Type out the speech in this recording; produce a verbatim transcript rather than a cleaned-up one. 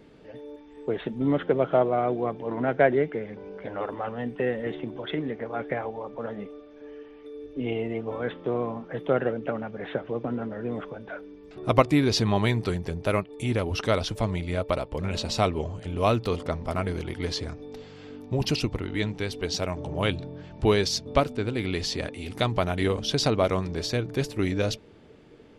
Pues vimos que bajaba agua por una calle que, que normalmente es imposible que baje agua por allí. Y digo, esto, esto ha reventado una presa, fue cuando nos dimos cuenta. A partir de ese momento intentaron ir a buscar a su familia para ponerse a salvo en lo alto del campanario de la iglesia. Muchos supervivientes pensaron como él, pues parte de la iglesia y el campanario se salvaron de ser destruidas